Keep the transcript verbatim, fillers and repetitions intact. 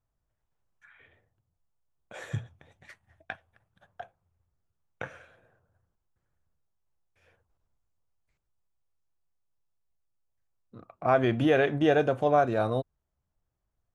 Abi bir yere bir yere depolar ya. Ne